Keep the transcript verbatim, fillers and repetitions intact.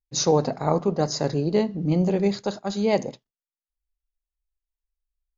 De soarte auto dat se ride minder wichtich as earder.